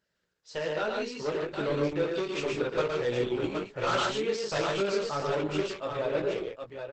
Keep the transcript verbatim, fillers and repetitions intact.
सैंतालीस वर्ग किलोमीटर के क्षेत्र पर फैले हुई राष्ट्रीय साइबर आरक्षित अभयारण्य